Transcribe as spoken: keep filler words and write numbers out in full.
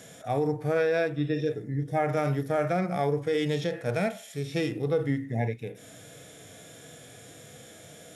Avrupa'ya gidecek, yukarıdan yukarıdan Avrupa'ya inecek kadar şey, o da büyük bir hareket.